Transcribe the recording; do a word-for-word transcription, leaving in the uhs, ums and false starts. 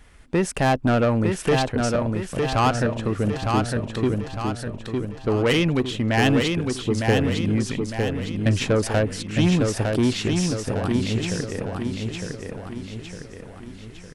This cat not only this fished herself, not only but taught her children to do so too. The way in which she managed this was very amusing, and shows how extremely sagacious nature is.